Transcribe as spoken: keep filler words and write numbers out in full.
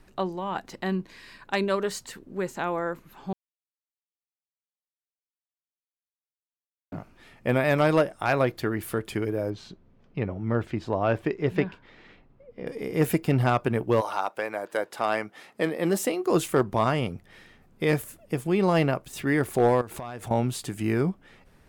a lot. And I noticed with our home. Yeah. And I, and I like I like to refer to it as, you know, Murphy's Law. If it, if yeah. it if it can happen, it will happen at that time. And and the same goes for buying. If if we line up three or four or five homes to view,